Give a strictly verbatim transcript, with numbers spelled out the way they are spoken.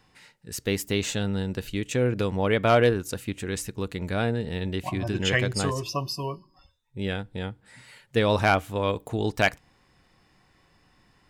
space station in the future. Don't worry about it. It's a futuristic looking gun. And if One you didn't recognize of some sort. Yeah, yeah. They all have uh, cool tech.